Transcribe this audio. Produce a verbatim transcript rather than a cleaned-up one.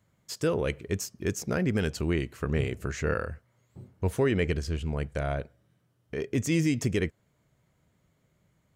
still, like, it's it's ninety minutes a week for me, for sure. Before you make a decision like that, it's easy to get